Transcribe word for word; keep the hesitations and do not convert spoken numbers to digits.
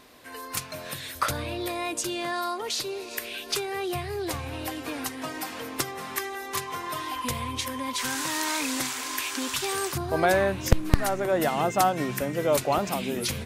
快乐就是这样来的，远处的传来你飘过。我们到这个仰阿山女神这个广场这里，